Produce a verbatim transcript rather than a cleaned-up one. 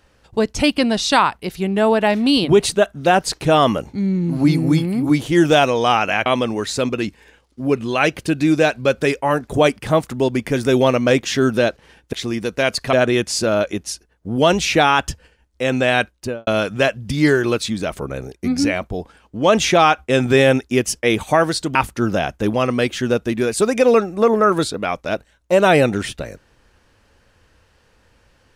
Well, taking the shot, if you know what I mean. Which that that's common. Mm-hmm. We we we hear that a lot. Common where somebody would like to do that, but they aren't quite comfortable because they want to make sure that actually that that's that it's uh, it's one shot and that uh, that deer. Let's use that for an mm-hmm. example. One shot and then it's a harvestable after that. They want to make sure that they do that, so they get a little, little nervous about that, and I understand.